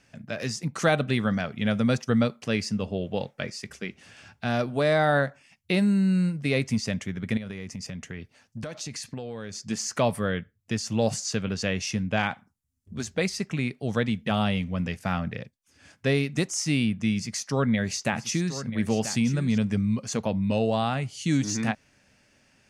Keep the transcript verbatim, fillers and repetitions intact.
that is incredibly remote, you know, the most remote place in the whole world, basically, uh, where in the eighteenth century, the beginning of the eighteenth century, Dutch explorers discovered this lost civilization that was basically already dying when they found it. They did see these extraordinary statues, extraordinary and we've all statues. seen them, you know, the so-called moai, huge mm-hmm. statues.